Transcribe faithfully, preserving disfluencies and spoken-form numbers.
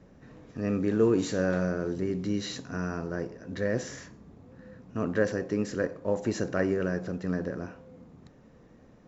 and then below is a lady's uh like dress not dress I think it's like office attire lah something like that lah